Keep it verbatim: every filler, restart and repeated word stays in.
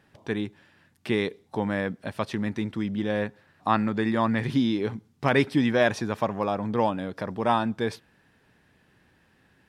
che, come è facilmente intuibile, hanno degli oneri parecchio diversi da far volare un drone, carburante.